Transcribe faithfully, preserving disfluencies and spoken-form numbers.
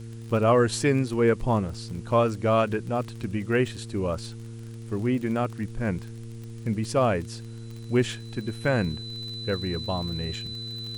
But our sins weigh upon us, and cause God not to be gracious to us, for we do not repent, and besides, wish to defend every abomination.